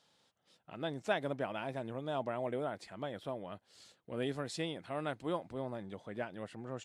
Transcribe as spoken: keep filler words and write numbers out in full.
啊，那你再跟他表达一下，你说那要不然我留点钱吧，也算我我的一份心意。他说那不用不用，那你就回家。你说什么时候